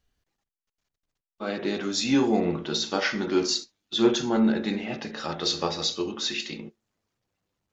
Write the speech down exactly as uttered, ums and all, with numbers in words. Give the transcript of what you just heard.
Bei der Dosierung des Waschmittels sollte man den Härtegrad des Wassers berücksichtigen.